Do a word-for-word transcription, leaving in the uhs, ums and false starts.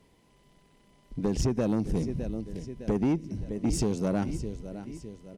Del siete al once. Pedid y se os dará.